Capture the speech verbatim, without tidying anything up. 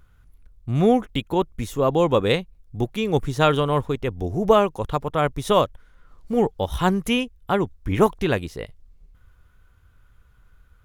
মোৰ টিকট পিছুৱাবৰ বাবে বুকিং অফিচাৰজনৰ সৈতে বহুবাৰ কথা পতাৰ পিছত মোৰ অশান্তি আৰু বিৰক্তি লাগিছে।